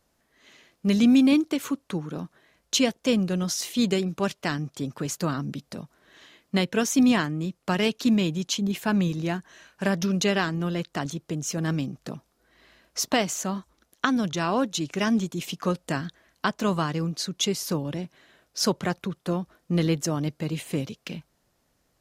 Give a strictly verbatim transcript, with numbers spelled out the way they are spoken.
Nell'imminente futuro ci attendono sfide importanti in questo ambito. Nei prossimi anni parecchi medici di famiglia raggiungeranno l'età di pensionamento. Spesso hanno già oggi grandi difficoltà a trovare un successore, soprattutto nelle zone periferiche.